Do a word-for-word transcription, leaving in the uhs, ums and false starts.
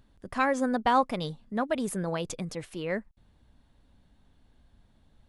The car's on the balcony. Nobody's in the way to interfere.